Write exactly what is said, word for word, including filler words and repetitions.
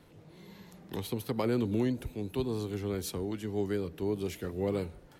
Nós estamos trabalhando muito com todas as regionais de saúde, envolvendo a todos. Acho que agora